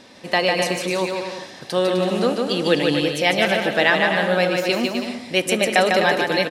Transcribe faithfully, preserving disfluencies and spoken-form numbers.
sanitaria que sufrió todo el mundo y bueno, y este año recuperamos una nueva edición de este mercado temático.